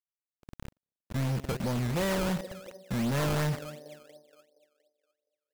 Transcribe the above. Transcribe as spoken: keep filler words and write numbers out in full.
And put one there, and there,